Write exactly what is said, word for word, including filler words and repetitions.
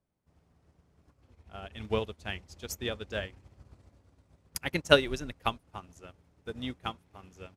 uh, in World of Tanks just the other day. I can tell you it was in the Kampfpanzer, the new Kampfpanzer.